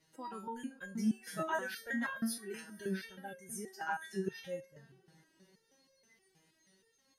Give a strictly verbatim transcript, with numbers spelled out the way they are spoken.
Forderungen an die für alle Spender anzulegende standardisierte Akte gestellt werden.